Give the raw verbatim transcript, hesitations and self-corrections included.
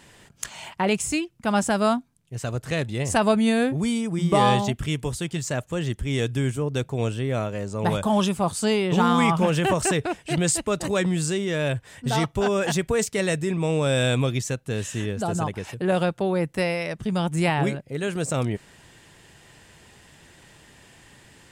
Alexis, comment ça va? Ça va très bien. Ça va mieux? Oui, oui. Bon. Euh, j'ai pris, pour ceux qui ne le savent pas, j'ai pris euh, deux jours de congé en raison... Ben, euh... congé forcé, genre. Oui, oui, congé forcé. Je me suis pas trop amusé. Euh, j'ai pas, j'ai pas escaladé le mont euh, Morissette, euh, c'est, c'était non, ça non. la question. Le repos était primordial. Oui, et là, je me sens mieux.